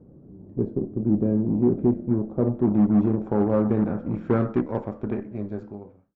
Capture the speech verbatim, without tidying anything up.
This work to be done. Is it okay if you come to division for a while, then if you want to take off after that, you can just go over.